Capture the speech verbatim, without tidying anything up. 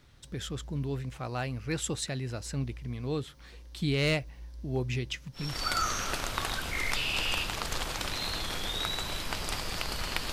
As pessoas, quando ouvem falar em ressocialização de criminoso, que é o objetivo principal.